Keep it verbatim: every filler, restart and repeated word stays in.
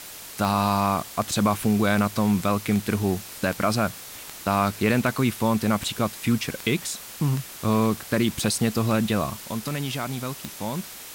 ta, a třeba funguje na tom velkém trhu v té Praze, tak jeden takový fond je například Future X, mm. který přesně tohle dělá. On to není žádný velký fond,